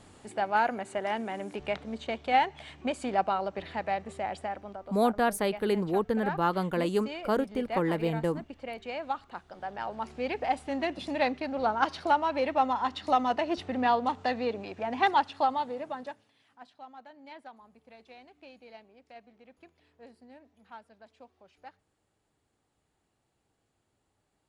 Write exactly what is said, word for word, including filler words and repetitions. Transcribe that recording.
Bizdə var, məsələn, mənim diqqətimi çəkən Messi ilə bağlı bir xəbərdir səhər-səhər bunda. Motor சைக்கிளின் ஓட்டுநர் பாகங்களையும் கருத்தில் கொள்ள வேண்டும். Bitirəcəyi vaxt haqqında məlumat verib. Əslində düşünürəm ki, Nurlan açıqlama verib, amma açıqlamada heç bir məlumat da verməyib. Yəni həm açıqlama verib, ancaq açıqlamada nə zaman bitirəcəyini qeyd eləməyib və bildirib ki, özünü hazırda çox xoşbəxt